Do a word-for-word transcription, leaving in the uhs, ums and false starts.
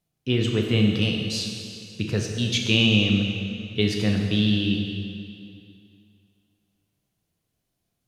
is within games, because each game is going to be